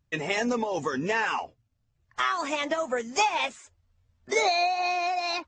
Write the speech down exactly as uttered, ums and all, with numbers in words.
And hand them over, now! I'll hand over this! Bleh.